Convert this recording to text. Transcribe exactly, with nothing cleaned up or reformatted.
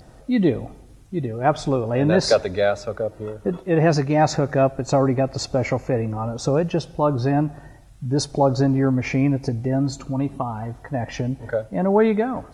You do. You do, absolutely. And, and that's this, got the gas hookup here? It, it has a gas hookup. It's already got the special fitting on it. So it just plugs in. This plugs into your machine. It's a D I N S twenty-five connection. Okay. And away you go.